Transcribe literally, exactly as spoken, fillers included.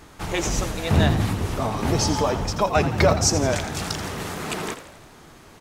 In case there's something in there. Oh, this is like, it's got like guts in it.